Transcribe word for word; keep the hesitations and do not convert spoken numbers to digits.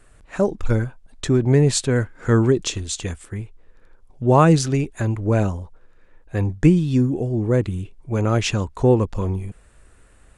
Help her to administer her riches, Geoffrey, wisely and well, and be you all ready when I shall call upon you."